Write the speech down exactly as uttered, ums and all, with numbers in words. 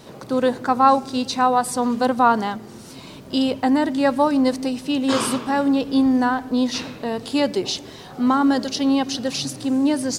których kawałki ciała są wyrwane. I energia wojny w tej chwili jest zupełnie inna niż kiedyś. Mamy do czynienia przede wszystkim nie ze